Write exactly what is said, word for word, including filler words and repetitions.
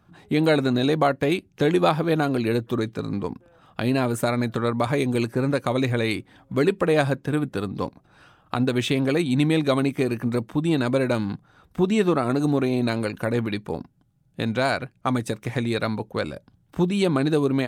எங்களது நிலைப்பாட்டை தெளிவாகவே நாங்கள் எடுத்துரைத்திருந்தோம். ஐநா விசாரணை தொடர்பாக எங்களுக்கு இருந்த கவலைகளை வெளிப்படையாக தெரிவித்திருந்தோம். அந்த விஷயங்களை இனிமேல் கவனிக்க இருக்கின்ற புதிய நபரிடம் புதியதொரு அணுகுமுறையை நாங்கள் கடைபிடிப்போம் என்றார் அமைச்சர் கெஹலிய ரம்புக்வெல. புதிய மனித உரிமை